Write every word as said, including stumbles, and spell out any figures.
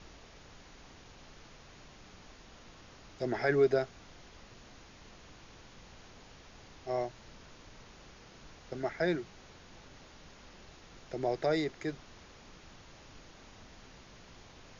طب ما حلو ده. اه. طب ما حلو. طب ما هو طيب كده.